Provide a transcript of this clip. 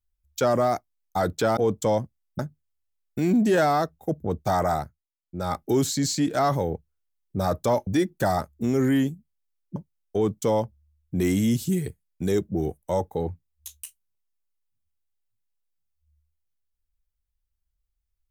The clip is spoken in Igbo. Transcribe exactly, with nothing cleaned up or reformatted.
chara acha ụtọ. Ndị a kụpụtara na osisi ahụ na-atọ dịka nri ụtọ n'ehihie na-ekpo ọkụ.